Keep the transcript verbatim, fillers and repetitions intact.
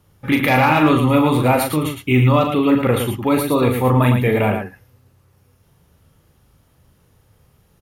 aplicará a los nuevos gastos y no a todo el presupuesto de forma integral.